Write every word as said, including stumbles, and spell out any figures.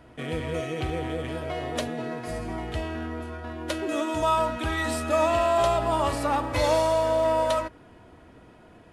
Lumang Kristo mo sa